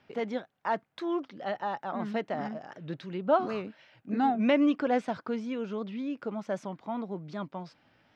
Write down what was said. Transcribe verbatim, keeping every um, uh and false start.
C'est-à-dire à tout, à, à, en mmh, fait, à, mmh. à, de tous les bords. Oui, oui. Non. Même Nicolas Sarkozy aujourd'hui commence à s'en prendre aux bien-pensants.